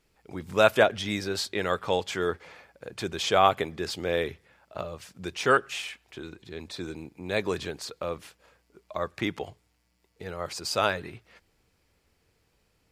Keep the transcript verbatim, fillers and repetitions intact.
We've left out Jesus in our culture uh, to the shock and dismay of the church, to, and to the negligence of our people in our society.